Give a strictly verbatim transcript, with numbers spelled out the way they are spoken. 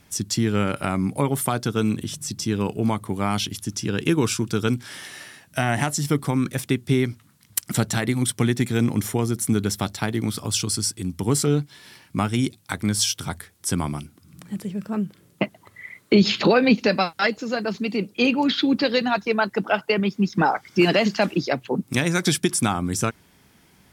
zitiere ähm, Eurofighterin, ich zitiere Oma Courage, ich zitiere Ego-Shooterin. Äh, herzlich willkommen, F D P, Verteidigungspolitikerin und Vorsitzende des Verteidigungsausschusses in Brüssel, Marie-Agnes Strack-Zimmermann. Herzlich willkommen. Ich freue mich, dabei zu sein. Das mit dem Ego-Shooterin hat jemand gebracht, der mich nicht mag. Den Rest habe ich erfunden. Ja, ich sagte Spitznamen. Ich sag